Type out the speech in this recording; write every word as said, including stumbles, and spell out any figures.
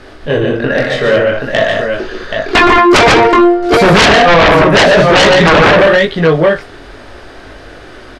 An, an extra, an extra. So that, uh, so that's just right, you know, right, you know, work.